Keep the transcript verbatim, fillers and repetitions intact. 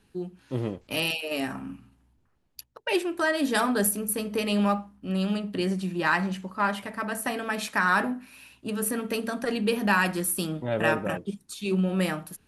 Uhum. É, mesmo planejando, assim, sem ter nenhuma, nenhuma empresa de viagens, porque eu acho que acaba saindo mais caro e você não tem tanta liberdade, assim, É pra, pra verdade. curtir o momento.